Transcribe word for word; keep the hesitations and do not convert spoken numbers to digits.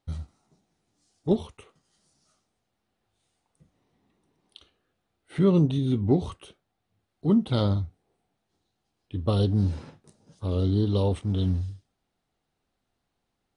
Bucht. Führen diese Bucht unter die beiden parallel laufenden